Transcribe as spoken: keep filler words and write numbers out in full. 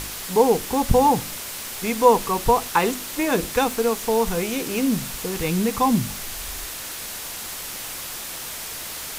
båker på. Vi båker på alt vi orker for å få høyet inn før regnet kom.